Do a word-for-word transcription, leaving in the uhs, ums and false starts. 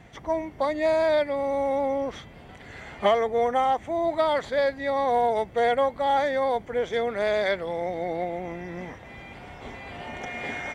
Compañeros, alguna fuga se dio, pero cayó prisionero.